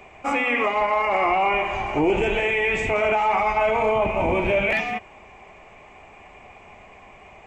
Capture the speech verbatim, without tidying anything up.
शिवाय उजलेश्वराय ओम उजले